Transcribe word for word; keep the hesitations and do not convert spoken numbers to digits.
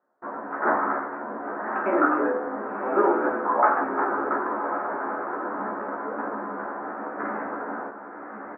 intricate, a little bit crossy.